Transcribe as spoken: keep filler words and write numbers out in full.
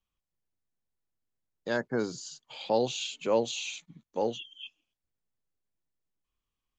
Yeah, because Hulsh, Jolsh, Volsh.